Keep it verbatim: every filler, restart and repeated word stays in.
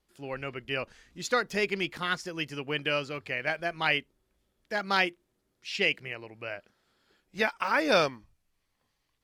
floor, no big deal. You start taking me constantly to the windows, okay, that, that might that might shake me a little bit. Yeah, I um